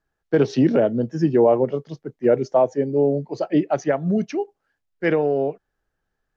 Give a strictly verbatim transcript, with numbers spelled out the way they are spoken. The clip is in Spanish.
Pero sí, realmente si yo hago en retrospectiva, yo estaba haciendo, un, o sea, hacía mucho, pero